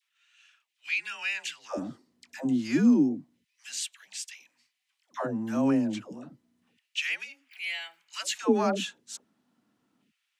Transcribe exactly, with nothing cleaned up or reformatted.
We know Angela, and you, Miss Springsteen, are no Angela. Jamie? Yeah. Let's go watch